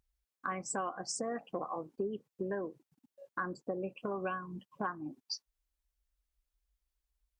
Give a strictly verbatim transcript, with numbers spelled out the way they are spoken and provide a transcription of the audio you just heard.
I saw a circle of deep blue and the little round planet.